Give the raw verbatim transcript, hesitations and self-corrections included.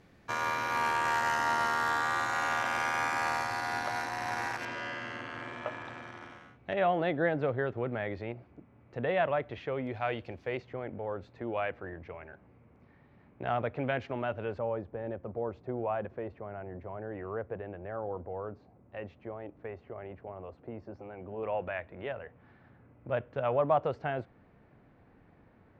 Hey all, Nate Granzo here with Wood Magazine. Today I'd like to show you how you can face joint boards too wide for your joiner. Now the conventional method has always been if the board's too wide to face joint on your joiner, you rip it into narrower boards, edge joint, face joint each one of those pieces, and then glue it all back together. But uh, what about those times